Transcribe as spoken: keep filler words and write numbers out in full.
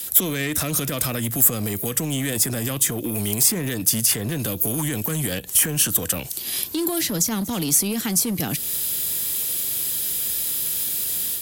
作为弹劾调查的一部分，美国众议院现在要求五名现任及前任的国务院官员宣誓作证。英国首相鲍里斯·约翰逊表示。